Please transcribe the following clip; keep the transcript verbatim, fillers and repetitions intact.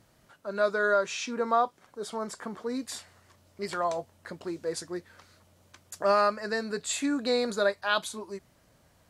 Another uh, shoot 'em up. This one's complete. These are all complete, basically. Um, and then the two games that I absolutely